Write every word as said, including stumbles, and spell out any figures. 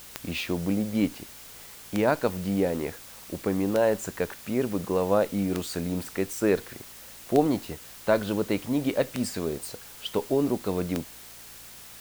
еще были дети. Иаков в Деяниях упоминается как первый глава Иерусалимской церкви. Помните, также в этой книге описывается, что он руководил